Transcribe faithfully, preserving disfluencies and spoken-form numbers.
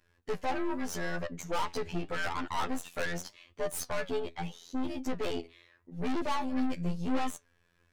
The Federal Reserve dropped a paper on August first that's sparking a heated debate revaluing the U S